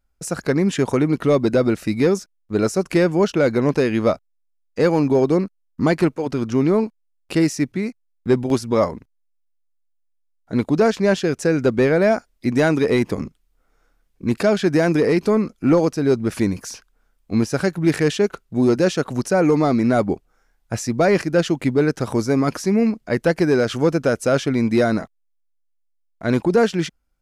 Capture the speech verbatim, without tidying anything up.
שחקנים שיכולים לקלוע בדאבל פיגרס ולעשות כאב ראש להגנות היריבה. אירון גורדון, מייקל פורטר ג'וניור, קיי סי פי וברוס בראון. הנקודה השנייה שארצה לדבר עליה היא דיאנדרה אייטון. ניכר שדיאנדרה אייטון לא רוצה להיות בפיניקס. הוא משחק בלי חשק והוא יודע שהקבוצה לא מאמינה בו. הסיבה היחידה שהוא קיבל את החוזה מקסימום הייתה כדי להשוות את ההצעה של אינדיאנה. הנקודה השלישית